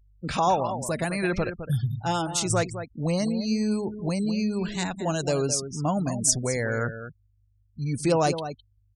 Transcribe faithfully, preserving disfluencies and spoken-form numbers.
columns. Like I needed to put it. Um, she's like, when you when you have one of those moments where you feel like